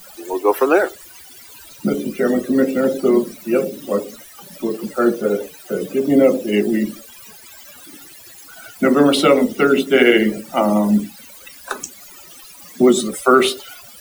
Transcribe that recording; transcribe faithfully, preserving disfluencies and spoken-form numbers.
and we'll go from there. Mister Chairman, Commissioner, so, yep, what, we're prepared to, to give you an update. We, November seventh, Thursday, um, was the first